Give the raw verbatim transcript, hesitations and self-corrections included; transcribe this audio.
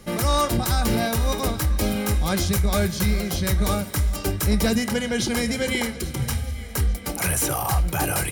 مرور بأهله عاشق عجی شکار این جدید بریم بشنمیدی بریم رضا براری